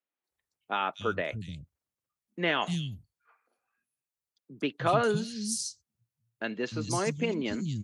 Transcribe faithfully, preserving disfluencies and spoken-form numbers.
uh, per, uh, day. per day. Now, now because, because, and this is my opinion, opinion